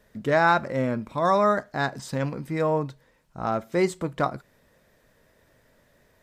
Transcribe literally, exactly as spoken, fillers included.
Gab and Parler at Sam Whitfield. Uh, Facebook dot com.